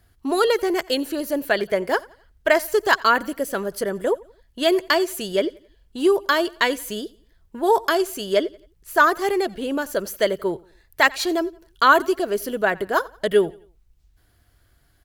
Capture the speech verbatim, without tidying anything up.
మూలధన ఇన్ఫ్యూజన్ ఫలితంగా ప్రస్తుత ఆర్థిక సంవత్సరంలో ఎన్ఐసిఎల్, యుఐఐసి, ఒఐసిఎల్ సాధారణ బీమా సంస్థలకు తక్షణం ఆర్థిక వెసులుబాటుగా రూ.